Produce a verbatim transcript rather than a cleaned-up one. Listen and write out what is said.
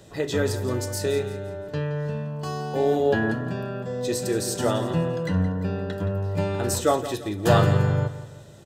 Hey Joes, if you wanted to, or just do a strum, and the strum could just be one,